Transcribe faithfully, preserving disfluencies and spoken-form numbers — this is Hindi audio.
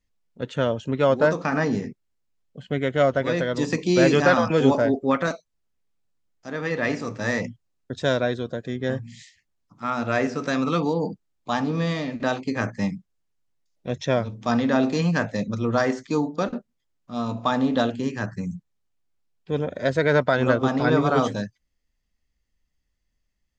अच्छा, उसमें क्या होता वो है? तो खाना ही है। उसमें क्या क्या होता है, वो कैसा एक क्या? जैसे कि, वेज होता है, हाँ, नॉन वेज होता है? वाटर, अरे भाई राइस होता है। अच्छा, राइस होता है, ठीक है। हाँ राइस होता है, मतलब वो पानी में डाल के खाते हैं। अच्छा। मतलब पानी डाल के ही खाते हैं, मतलब राइस के ऊपर अ, पानी डाल के ही खाते हैं। तो मतलब ऐसा कैसा पानी पूरा डाल, कुछ पानी पानी में में भरा कुछ? होता है।